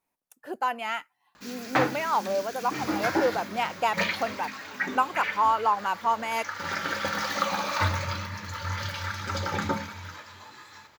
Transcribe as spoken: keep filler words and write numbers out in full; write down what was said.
คือตอนเนี้ย อืม นึกไม่ออกเลยว่าจะต้องทำยังไง ก็คือแบบเนี่ย แกเป็นคนแบบ นอกจากพ่อ รองมาพ่อแม่